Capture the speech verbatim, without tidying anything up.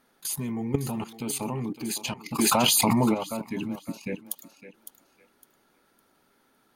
Гэсний мөнгөн тоногтой сорон өдөөс чангалах гар сормог агаад ирмэг билээ.